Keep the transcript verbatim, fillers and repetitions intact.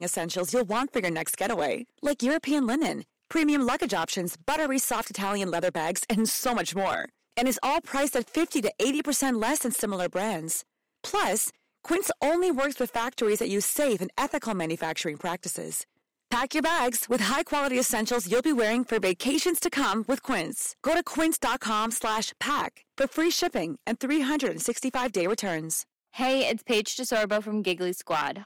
essentials you'll want for your next getaway, like European linen, premium luggage options, buttery soft Italian leather bags, and so much more. And is all priced at fifty to eighty percent less than similar brands. Plus, Quince only works with factories that use safe and ethical manufacturing practices. Pack your bags with high-quality essentials you'll be wearing for vacations to come with Quince. Go to quince.com slash pack for free shipping and three hundred sixty-five day returns. Hey, it's Paige DeSorbo from Giggly Squad.